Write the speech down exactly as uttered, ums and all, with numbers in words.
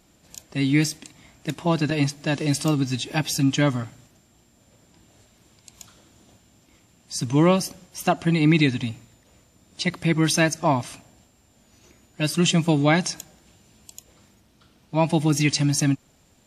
the U S B, the port that is that installed with the Epson driver. Spuros start printing immediately. Check paper size off. Resolution for white one four four zero times seven.